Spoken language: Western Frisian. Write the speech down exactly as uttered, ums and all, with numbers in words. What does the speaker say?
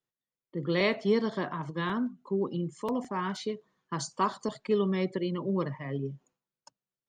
De glêdhierrige Afgaan koe yn folle faasje hast tachtich kilometer yn 'e oere helje.